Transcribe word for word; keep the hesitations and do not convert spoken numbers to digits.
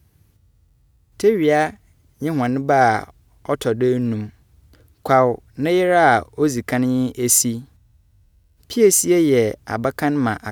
Tewia nye hɔn ba a ɔtɔ do enum. Kwaw ne yer a odzi kan nye Esi. Piesie yɛ abakan ma